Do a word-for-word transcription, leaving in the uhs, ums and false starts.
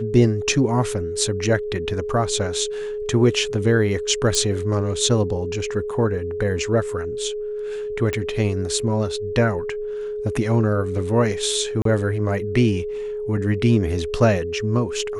been too often subjected to the process to which the very expressive monosyllable just recorded bears reference, to entertain the smallest doubt that the owner of the voice, whoever he might be, would redeem his pledge most